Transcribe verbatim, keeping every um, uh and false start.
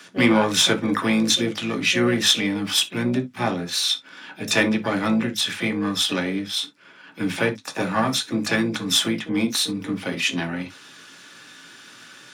Meanwhile, the seven queens lived luxuriously in a splendid palace, attended by hundreds of female slaves, and fed to their heart's content on sweet meats and confectionery.